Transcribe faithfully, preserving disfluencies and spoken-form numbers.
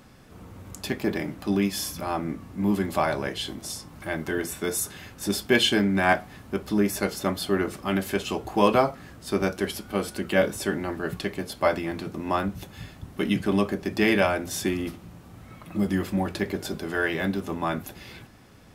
ticketing, police um, moving violations. And there's this suspicion that the police have some sort of unofficial quota so that they're supposed to get a certain number of tickets by the end of the month. But you can look at the data and see whether you have more tickets at the very end of the month.